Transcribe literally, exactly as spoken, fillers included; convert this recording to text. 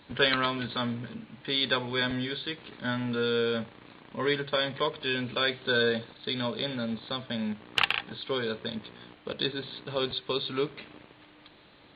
I'm playing around with some P W M music, and uh, my real-time clock didn't like the signal in, and something destroyed, I think. But this is how it's supposed to look.